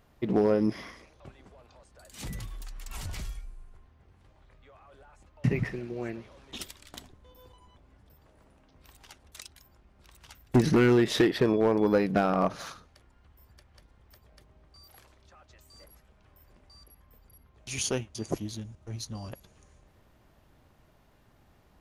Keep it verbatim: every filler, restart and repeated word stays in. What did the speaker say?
One. Six and one. He's literally six and one with a knife. Did you say he's a fusion or he's not?